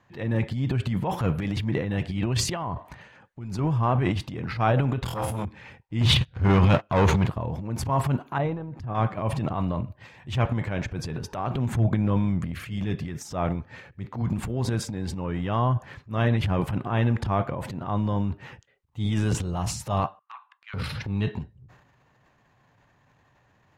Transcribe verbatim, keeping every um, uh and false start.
Mit Energie durch die Woche will ich mit Energie durchs Jahr. Und so habe ich die Entscheidung getroffen, ich höre auf mit Rauchen. Und zwar von einem Tag auf den anderen. Ich habe mir kein spezielles Datum vorgenommen, wie viele, die jetzt sagen, mit guten Vorsätzen ins neue Jahr. Nein, ich habe von einem Tag auf den anderen dieses Laster abgeschnitten.